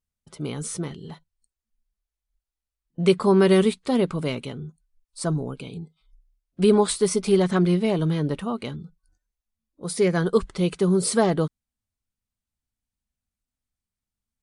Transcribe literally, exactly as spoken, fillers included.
med en smäll. Det kommer en ryttare på vägen, sa Morgaine. Vi måste se till att han blir väl omhändertagen. Och sedan upptäckte hon svärd